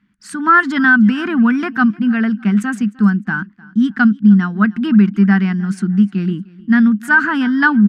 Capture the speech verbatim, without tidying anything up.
ಸುಮಾರು ಜನ ಬೇರೆ ಒಳ್ಳೆ ಕಂಪ್ನಿಗಳಲ್ಲಿ ಕೆಲಸ ಸಿಕ್ತು ಅಂತ ಈ ಕಂಪ್ನಿನ ಒಟ್ಟಿಗೆ ಬಿಡ್ತಿದ್ದಾರೆ ಅನ್ನೋ ಸುದ್ದಿ ಕೇಳಿ ನನ್ನ ಉತ್ಸಾಹ ಎಲ್ಲ